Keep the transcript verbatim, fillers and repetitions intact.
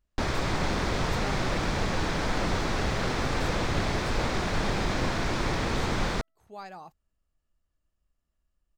Quite off.